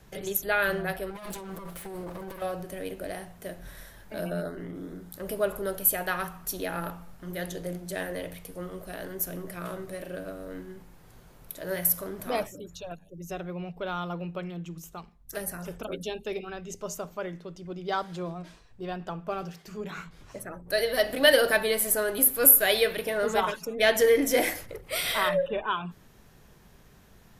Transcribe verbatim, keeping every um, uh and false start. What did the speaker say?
per l'Islanda, che è un viaggio un po' più on the road, tra virgolette. Um, anche qualcuno che si adatti a un viaggio del genere, perché comunque, non so, in camper, um, cioè non è Beh, scontato. sì, certo, ti serve comunque la, la compagnia giusta. Se trovi Esatto. gente che non è disposta a fare il tuo tipo di viaggio, diventa un po' una tortura. Esatto, eh, prima devo capire se sono disposta io perché non ho mai fatto un Esatto, viaggio del genere. anche, anche.